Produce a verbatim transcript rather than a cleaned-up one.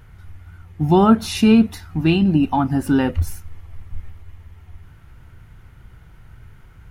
Words shaped vainly on his lips.